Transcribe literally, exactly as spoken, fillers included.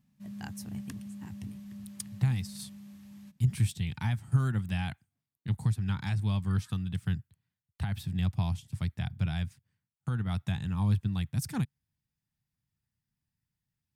But that's what I think is happening. Nice. Interesting. I've heard of that. Of course, I'm not as well versed on the different types of nail polish and stuff like that, but I've heard about that and always been like, that's kind of